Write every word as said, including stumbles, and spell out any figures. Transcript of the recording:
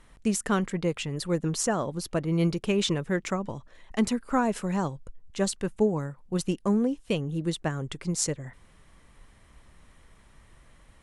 These contradictions were themselves but an indication of her trouble, and her cry for help just before was the only thing he was bound to consider.